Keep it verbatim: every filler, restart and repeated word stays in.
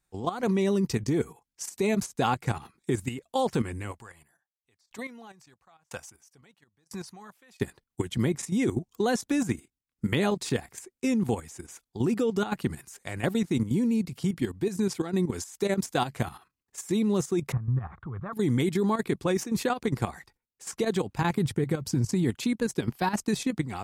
A lot of mailing to do. Stamps dot com is the ultimate no-brainer. It streamlines your processes to make your business more efficient, which makes you less busy. Mail checks, invoices, legal documents, and everything you need to keep your business running with Stamps dot com. Seamlessly connect with every major marketplace and shopping cart. Schedule package pickups and see your cheapest and fastest shipping options